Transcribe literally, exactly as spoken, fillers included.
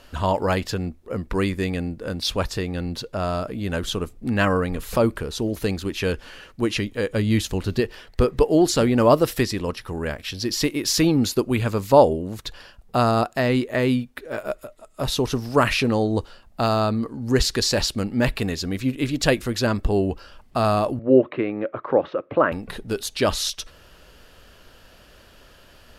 heart rate and, and breathing and, and sweating and uh, you know, sort of narrowing of focus, all things which are which are, are useful to do. But but also, you know, other physiological reactions. It it seems that we have evolved uh, a, a a a sort of rational um, risk assessment mechanism. If you if you take, for example, uh, walking across a plank that's just